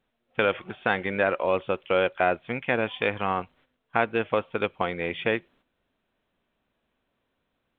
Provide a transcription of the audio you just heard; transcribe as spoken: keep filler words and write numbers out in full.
ترافیک سنگین در آزاد راه قزوین کرج تهران حد فاصله پایین شش